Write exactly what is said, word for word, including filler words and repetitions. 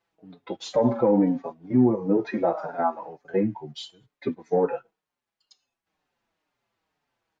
om de totstandkoming van nieuwe multilaterale overeenkomsten te bevorderen.